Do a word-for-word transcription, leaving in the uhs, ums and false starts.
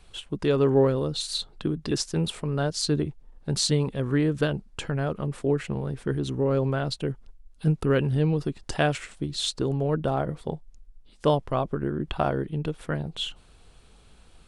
with the other royalists to a distance from that city, and seeing every event turn out unfortunately for his royal master, and threaten him with a catastrophe still more direful, he thought proper to retire into France.